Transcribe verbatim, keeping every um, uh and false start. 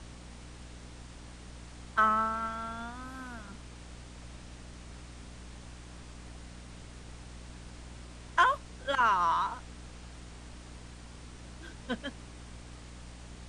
อ๋อเอ้าเหรอ